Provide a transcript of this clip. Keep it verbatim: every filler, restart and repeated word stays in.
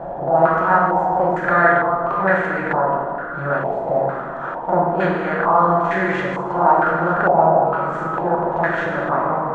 I have this place guarded carefully by you understand, and in all intrusions until I can look about me and secure protection of my own.